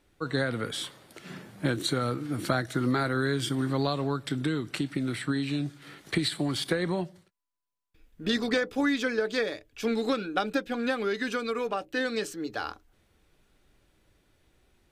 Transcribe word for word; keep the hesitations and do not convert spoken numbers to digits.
Work ahead of us. It's uh, the fact of the matter is that we have a lot of work to do, keeping this region peaceful and stable. 미국의 포위 전략에 중국은 남태평양 외교전으로 맞대응했습니다.